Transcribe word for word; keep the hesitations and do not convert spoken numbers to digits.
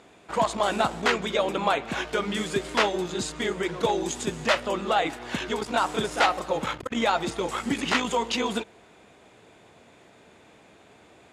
Cross my not when we on the mic. The music flows, the spirit goes to death or life. Yo, it's not philosophical, pretty obvious though. Music heals or kills and